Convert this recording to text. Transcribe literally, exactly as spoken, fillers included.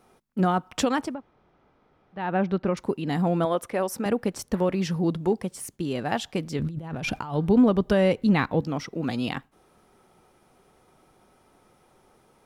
No a čo na teba dávaš do trošku iného umeleckého smeru, keď tvoríš hudbu, keď spievaš, keď vydávaš album, lebo to je iná odnož umenia?